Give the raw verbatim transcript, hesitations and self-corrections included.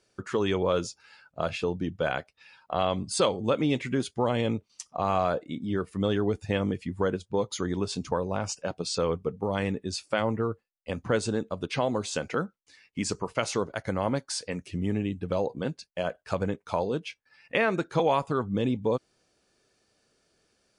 Trillia was, uh, she'll be back. Um, so let me introduce Brian. Uh, you're familiar with him if you've read his books or you listened to our last episode, but Brian is founder and president of the Chalmers Center. He's a professor of economics and community development at Covenant College and the co-author of many books